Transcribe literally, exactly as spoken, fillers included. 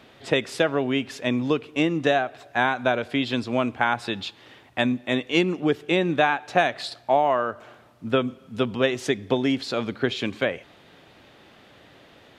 take several weeks and look in depth at that Ephesians one passage, and, and in within that text are the, the basic beliefs of the Christian faith.